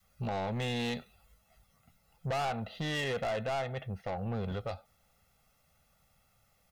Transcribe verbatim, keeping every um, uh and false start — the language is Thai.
หมอมีบ้านที่รายได้ไม่ถึงสองหมื่นหรือเปล่า